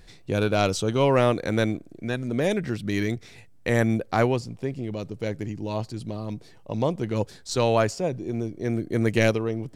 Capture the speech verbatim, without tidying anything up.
yada yada. So I go around, and then and then in the manager's meeting, and I wasn't thinking about the fact that he lost his mom a month ago. So I said in the in the, in the gathering with